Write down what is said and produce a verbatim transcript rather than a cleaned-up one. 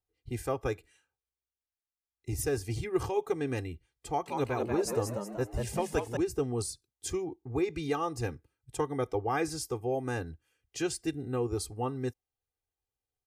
He felt like, he says, V'hi rechoka mimeni, talking, talking about, about wisdom, wisdom, that he felt like wisdom was too, way beyond him. We're talking about the wisest of all men, just didn't know this one mitzvah.